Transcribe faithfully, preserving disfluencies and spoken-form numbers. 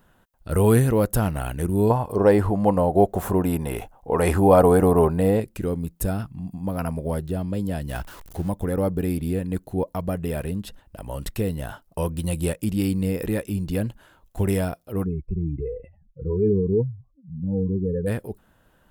Rũĩ rwa Tana nĩruo rũraihu mũno gũkũ bũrũri-inĩ. Ũraihu wa rũĩ rũrũ nĩ kilomita magana mũgwanja ma inyanya kuma kũrĩa rwambĩrĩirie nĩkuo Aberdare Range na Mount Kenya o nginyagia iria-inĩ rĩa Indian kũrĩa rũrĩkĩrĩire. Rũĩ rũrũ no ũrũgerere